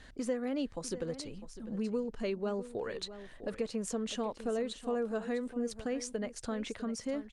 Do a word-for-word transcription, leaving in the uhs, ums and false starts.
Is there any possibility, we will pay well for it, of getting some sharp fellow to follow her home from this place the next time she comes here?